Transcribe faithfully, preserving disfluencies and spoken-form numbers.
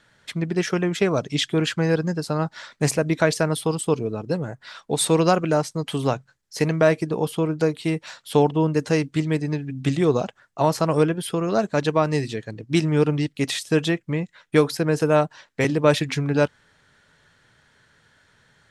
Şimdi bir de şöyle bir şey var. İş görüşmelerinde de sana mesela birkaç tane soru soruyorlar, değil mi? O sorular bile aslında tuzak. Senin belki de o sorudaki sorduğun detayı bilmediğini bi- biliyorlar ama sana öyle bir soruyorlar ki acaba ne diyecek, hani bilmiyorum deyip geçiştirecek mi, yoksa mesela belli başlı cümleler